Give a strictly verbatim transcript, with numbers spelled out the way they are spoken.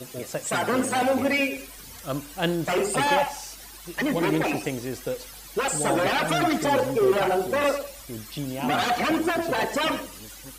साधन सामुग्री um, and I guess one of the interesting things is that while the